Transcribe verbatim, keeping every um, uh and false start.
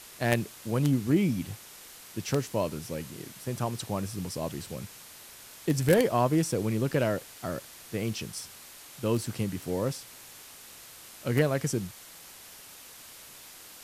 And when you read the church fathers, like Saint Thomas Aquinas is the most obvious one, it's very obvious that when you look at our, our the ancients, those who came before us, again, like I said,